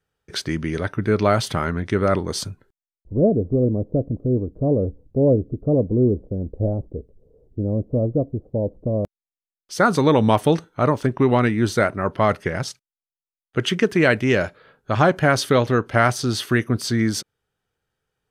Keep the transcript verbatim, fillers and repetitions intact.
six D B like we did last time and give that a listen. Red is really my second favorite color. Boy, the color blue is fantastic. You know, and so I've got this false star. Sounds a little muffled. I don't think we want to use that in our podcast. But you get the idea. The high-pass filter passes frequencies